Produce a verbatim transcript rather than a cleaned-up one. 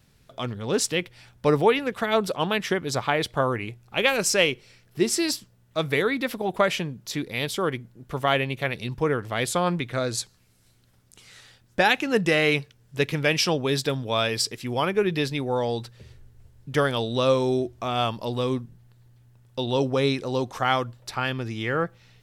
unrealistic, but avoiding the crowds on my trip is the highest priority. I gotta say, this is a very difficult question to answer or to provide any kind of input or advice on, because back in the day, the conventional wisdom was if you want to go to Disney World during a low, um, a low, a low wait, a low crowd time of the year,